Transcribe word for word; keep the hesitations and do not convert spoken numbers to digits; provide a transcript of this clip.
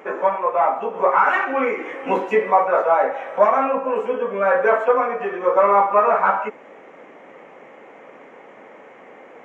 কর্ণদার যোগ্য আলেমগুলি মসজিদ মাদ্রাসায় পড়ানোর কোন সুযোগ নাই, ব্যবসা বাণিজ্য দিব, কারণ আপনাদের হাত